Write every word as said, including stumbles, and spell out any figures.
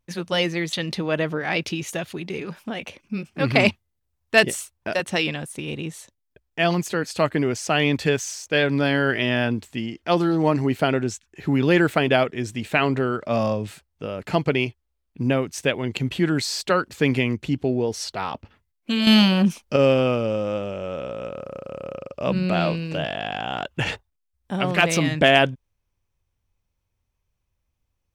with lasers into whatever I T stuff we do. Like, okay, mm-hmm. that's yeah. uh, that's how you know it's the eighties. Alan starts talking to a scientist down there, and the elderly one who we found out is who we later find out is the founder of the company. Notes that when computers start thinking, people will stop. Mm. Uh, about mm. that. Oh, I've got man. some bad.